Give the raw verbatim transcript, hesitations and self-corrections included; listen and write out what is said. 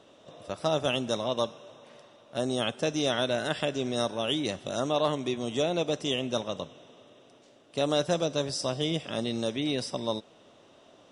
فخاف عند الغضب أن يعتدي على أحد من الرعية فأمرهم بمجانبته عند الغضب، كما ثبت في الصحيح عن النبي صلى الله عليه وسلم